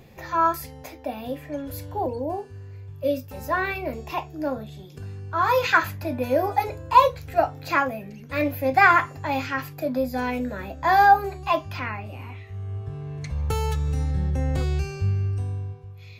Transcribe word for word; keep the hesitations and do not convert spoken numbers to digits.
task today from school is design and technology. I have to do an egg drop challenge, and for that I have to design my own egg carrier.